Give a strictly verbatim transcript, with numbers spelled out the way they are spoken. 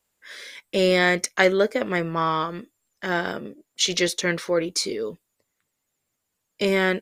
And I look at my mom. Um, she just turned forty-two. And